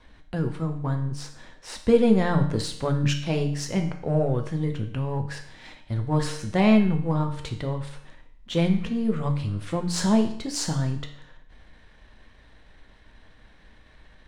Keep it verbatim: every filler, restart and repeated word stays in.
over once, spitting out the sponge cakes and all the little dogs, and was then wafted off, gently rocking from side to side.